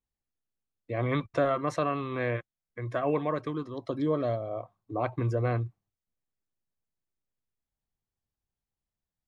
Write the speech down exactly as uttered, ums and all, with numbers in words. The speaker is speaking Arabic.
يعني انت مثلا، آه، انت اول مره تولد القطه دي ولا معاك من زمان؟